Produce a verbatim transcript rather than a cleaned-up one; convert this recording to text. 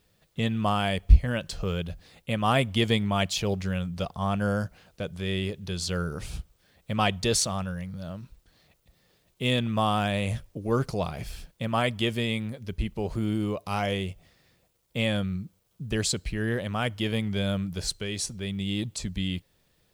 in my parenthood, am I giving my children the honor that they deserve? Am I dishonoring them? In my work life, am I giving the people who I am their superior, am I giving them the space that they need to be